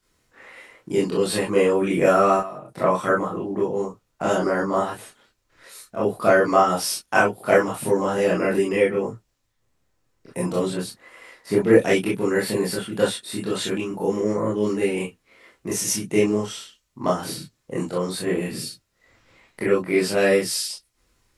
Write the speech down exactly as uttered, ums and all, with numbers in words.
Y entonces me obligaba a trabajar más duro, a ganar más, a buscar más, a buscar más formas de ganar dinero. Entonces, siempre hay que ponerse en esa situa- situación incómoda donde necesitemos más. Entonces, creo que esa es